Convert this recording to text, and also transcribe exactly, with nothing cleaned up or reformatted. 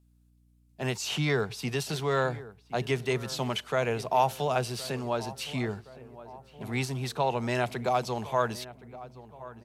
And it's here. See, this is where I give David so much credit. As awful as his sin was, it's here. The reason he's called a man after God's own heart is